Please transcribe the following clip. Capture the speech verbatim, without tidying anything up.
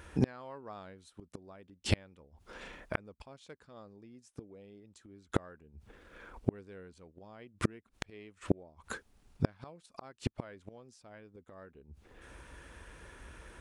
now arrives with the lighted candle, and the Pasha Khan leads the way into his garden, where there is a wide brick-paved walk. The house occupies one side of the garden,